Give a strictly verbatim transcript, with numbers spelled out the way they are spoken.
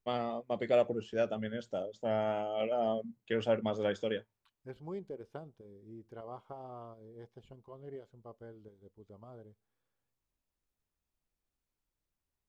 Me ha, me ha picado la curiosidad también esta. Esta- ahora quiero saber más de la historia. Es muy interesante y trabaja, este Sean Connery hace un papel de, de puta madre.